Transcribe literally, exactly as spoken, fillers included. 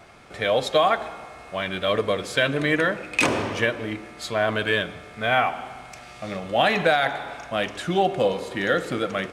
Tailstock, wind it out about a centimeter, gently slam it in. Now, I'm going to wind back my tool post here so that my